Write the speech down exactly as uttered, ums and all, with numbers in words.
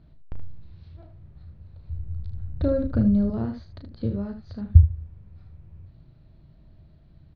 только не last деваться